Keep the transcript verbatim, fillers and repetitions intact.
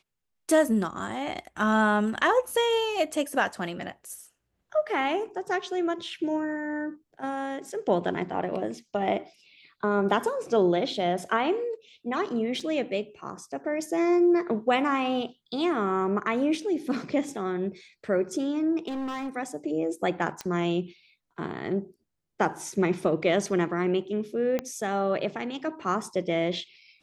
Does not. Um, I would say it takes about twenty minutes. Okay, that's actually much more uh, simple than I thought it was, but um, that sounds delicious. I'm not usually a big pasta person. When I am, I usually focus on protein in my recipes. Like that's my um, that's my focus whenever I'm making food. So if I make a pasta dish,